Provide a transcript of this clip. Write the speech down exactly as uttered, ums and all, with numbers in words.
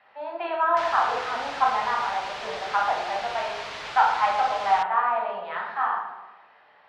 ยินดีมากเลยค่ะคุณคะมีคำแนะนำอะไรอื่นๆไหมคะเผื่อดิฉันจะไปปรับใช้กับโรงแรมได้อะไรอย่างเงี้ยค่ะ